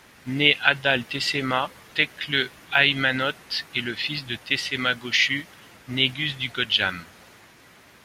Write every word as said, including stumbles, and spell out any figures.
Né Adal Tessema, Tekle Haïmanot est le fils de Tessema Goshu, Négus du Godjam.